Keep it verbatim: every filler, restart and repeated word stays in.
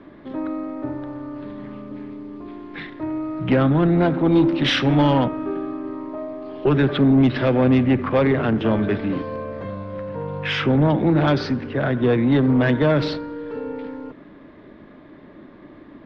گمان نکنید که شما خودتون میتوانید یک کاری انجام بدید. شما اون هستید که اگر یه مگس